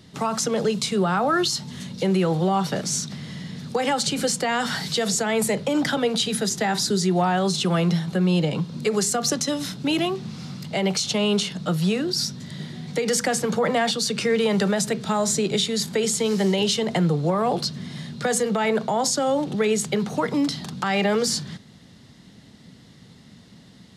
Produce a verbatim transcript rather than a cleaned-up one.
Approximately two hours in the Oval Office. White House Chief of Staff Jeff Zients and incoming Chief of Staff Susie Wiles joined the meeting. It was a substantive meeting, an exchange of views. They discussed important national security and domestic policy issues facing the nation and the world. President Biden also raised important items